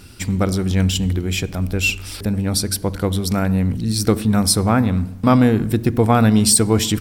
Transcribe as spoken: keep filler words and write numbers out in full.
Byliśmy bardzo wdzięczni, gdyby się tam też ten wniosek spotkał z uznaniem i z dofinansowaniem. Mamy wytypowane miejscowości,